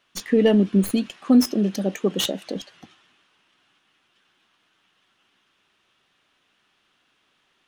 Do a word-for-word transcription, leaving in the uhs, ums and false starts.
Köhler mit Musik, Kunst und Literatur beschäftigt.